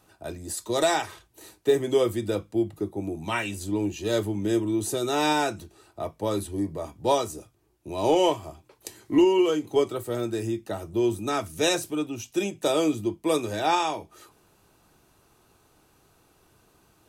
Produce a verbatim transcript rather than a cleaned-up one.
Ali Escorar terminou a vida pública como o mais longevo membro do Senado, após Rui Barbosa. Uma honra. Lula encontra Fernando Henrique Cardoso na véspera dos trinta anos do Plano Real.